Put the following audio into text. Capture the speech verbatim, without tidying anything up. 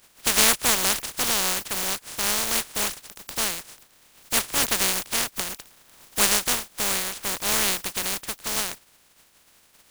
to therefore lift the load to more firmly force it into place in front of the encampment, where the warriors were already beginning to collect.